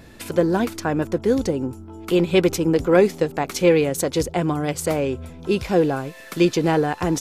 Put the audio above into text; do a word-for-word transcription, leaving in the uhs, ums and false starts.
for the lifetime of the building, inhibiting the growth of bacteria such as M R S A, E. coli, Legionella and